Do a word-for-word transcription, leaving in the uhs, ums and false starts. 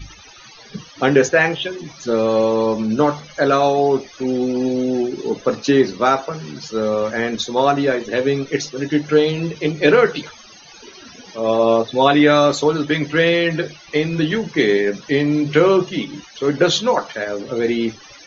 under sanctions, uh, not allowed to purchase weapons, uh, and Somalia is having its military trained in Eritrea. Uh, Somalia soldiers being trained in the U K, in Turkey, so it does not have a very